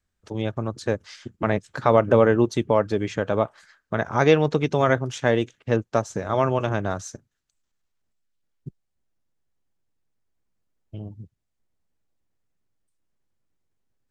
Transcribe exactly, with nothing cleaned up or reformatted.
তুমি এখন হচ্ছে মানে খাবার দাবারের রুচি পাওয়ার যে বিষয়টা, বা মানে আগের মতো কি তোমার এখন শারীরিক হেলথ আছে? আমার মনে হয় না আছে। হুম,